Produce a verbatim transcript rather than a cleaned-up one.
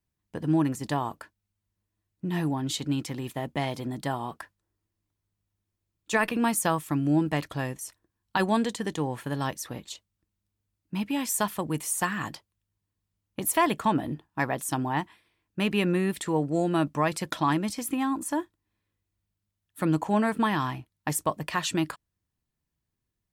but the mornings are dark. No one should need to leave their bed in the dark. Dragging myself from warm bedclothes, I wandered to the door for the light switch. Maybe I suffer with SAD. It's fairly common, I read somewhere. Maybe a move to a warmer, brighter climate is the answer? From the corner of my eye, I spot the cashmere...